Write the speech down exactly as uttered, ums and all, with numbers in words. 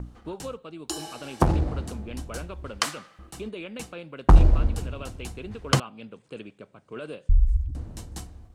ஒவ்வொரு பதிவுக்கும் அதனை உறுதிப்படுத்தும் எண் வழங்கப்படும் என்றும் இந்த எண்ணை பயன்படுத்தி பதிவு நிலவரத்தை தெரிந்து கொள்ளலாம் என்றும் தெரிவிக்கப்பட்டுள்ளது.